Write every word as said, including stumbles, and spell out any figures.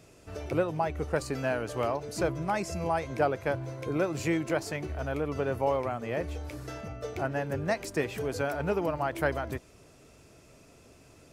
A little microcress in there as well. Served nice and light and delicate, with a little jus dressing and a little bit of oil around the edge. And then the next dish was uh, another one of my trademark dishes.